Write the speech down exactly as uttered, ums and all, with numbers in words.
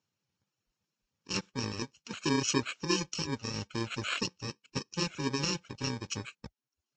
If there is a free template, there is a separate but carefully related languages.